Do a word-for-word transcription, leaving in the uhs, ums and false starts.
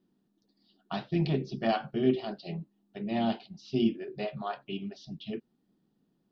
I think it's about bird hunting, but now I can see that that might be misinterpreted.